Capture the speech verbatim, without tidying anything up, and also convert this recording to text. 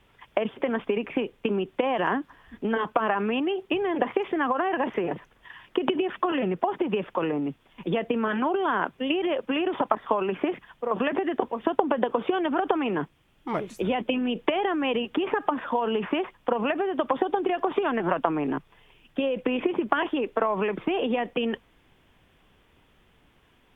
έρχεται να στηρίξει τη μητέρα να παραμείνει ή να ενταχθεί στην αγορά εργασίας. Και τη διευκολύνει. Πώς τη διευκολύνει? Για τη μανούλα πλήρους απασχόλησης προβλέπεται το ποσό των πεντακόσια ευρώ το μήνα. Μάλιστα. Για τη μητέρα μερικής απασχόλησης προβλέπεται το ποσό των τριακόσια ευρώ το μήνα. Και επίσης υπάρχει πρόβλεψη για την